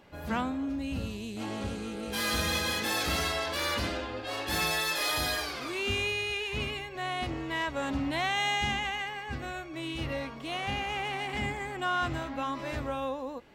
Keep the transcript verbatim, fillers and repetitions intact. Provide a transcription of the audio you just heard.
from me. We may never, never meet again on the bumpy road.